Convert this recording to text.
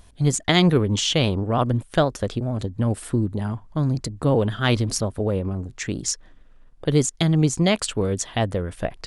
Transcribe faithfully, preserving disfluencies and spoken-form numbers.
In his anger and shame, Robin felt that he wanted no food now, only to go and hide himself away among the trees. But his enemy's next words had their effect.